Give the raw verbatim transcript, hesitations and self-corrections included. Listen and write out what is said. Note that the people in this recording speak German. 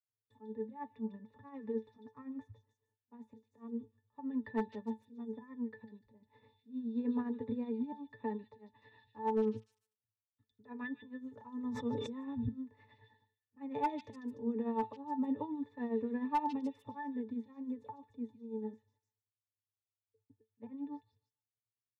von Bewertungen, frei bist von Angst, was jetzt dann kommen könnte, was jemand sagen könnte, wie jemand reagieren könnte. Ähm, bei manchen ist es auch noch so, ja, meine Eltern oder oh, mein Umfeld oder oh, meine Freunde, die sagen jetzt auch dies und jenes. Wenn du